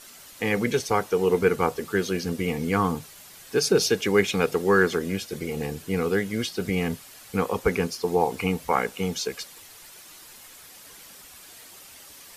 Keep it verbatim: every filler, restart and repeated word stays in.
And we just talked a little bit about the Grizzlies and being young. This is a situation that the Warriors are used to being in. You know, they're used to being, you know, up against the wall, game five, game six.